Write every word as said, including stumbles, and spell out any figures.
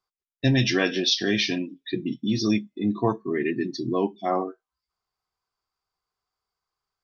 Image registration could be easily incorporated into low-power